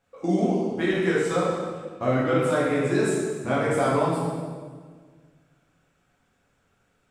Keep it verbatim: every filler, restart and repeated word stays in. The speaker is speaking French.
Ou, pire que ça, un gars de cinq et dix, mais avec sa blonde,